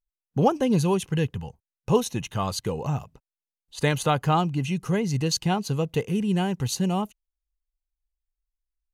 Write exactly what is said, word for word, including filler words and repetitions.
But one thing is always predictable. Postage costs go up. Stamps dot com gives you crazy discounts of up to eighty-nine percent off